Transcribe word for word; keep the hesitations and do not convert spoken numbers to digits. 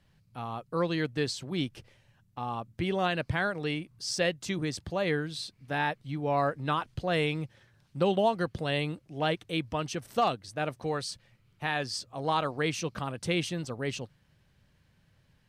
uh, earlier this week. Uh, Beilein apparently said to his players that you are not playing, no longer playing like a bunch of thugs. That, of course, has a lot of racial connotations, a racial